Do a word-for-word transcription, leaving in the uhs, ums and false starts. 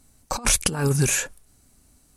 Kortlagður